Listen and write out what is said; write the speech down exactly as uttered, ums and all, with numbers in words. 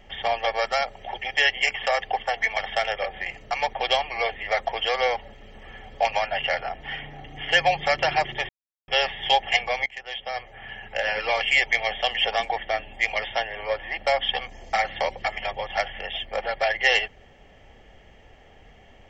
سال و بعد حدود یک ساعت گفتن بیمارستان رازی، اما کدام رازی و کجا رو عنوان نکردم. سوم ساعت هفت صبح هنگامی که داشتم راهی بیمارستان میشدن گفتن بیمارستان رازی بخش اعصاب امین‌آباد هستش و در برگه